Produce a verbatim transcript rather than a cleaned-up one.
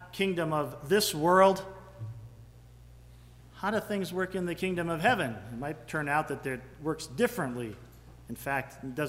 kingdom of this world. How do things work in the kingdom of heaven? It might turn out that it works differently. In fact, it doesn't